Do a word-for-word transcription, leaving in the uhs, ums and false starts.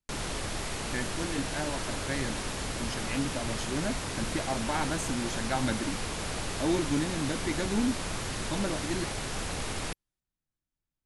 كانت كل القهوه حرفيا المشجعين بتاع برشلونه كان في اربعه بس اللي بيشجعوا مدريد. اول جولين امبابي جابهم هم الوحيدين اللي